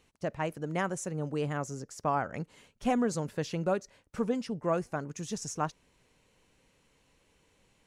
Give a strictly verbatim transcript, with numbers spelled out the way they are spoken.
to pay for them. Now they're sitting in warehouses expiring. Cameras on fishing boats. Provincial Growth Fund, which was just a slush.